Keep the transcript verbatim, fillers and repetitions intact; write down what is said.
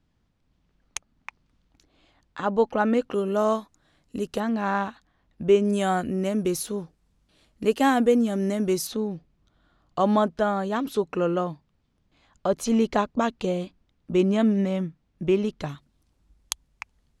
Aboklo amiklolo likyaga benyi mnebesu likyaga benyi mnebesu omoto yamsoklolo otilika kpake benyimnem belika